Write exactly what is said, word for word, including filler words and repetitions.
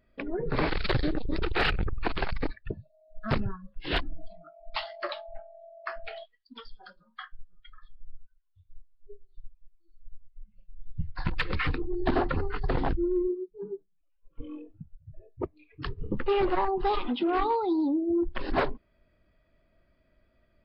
ஆமா There go that drawing.